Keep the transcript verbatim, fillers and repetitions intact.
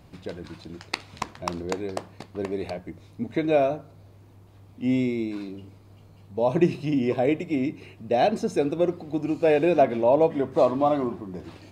ఇచ్చాడనిపించింది. And very very very happy. ముఖ్యంగా ఈ బాడీకి ఈ హైట్కి డ్యాన్సెస్ ఎంతవరకు కుదురుతాయనేది నాకు లోపల ఎప్పుడూ అనుమానంగా ఉంటుండేది.